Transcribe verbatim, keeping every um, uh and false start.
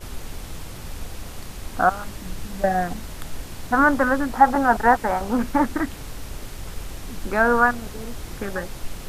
اه ده. طبعا انت لازم تحب المدرسة يعني. جو بقى المدارس كده.